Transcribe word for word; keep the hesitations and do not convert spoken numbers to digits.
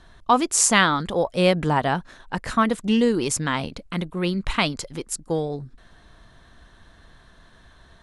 Of its sound or air bladder, a kind of glue is made, and a green paint of its gall.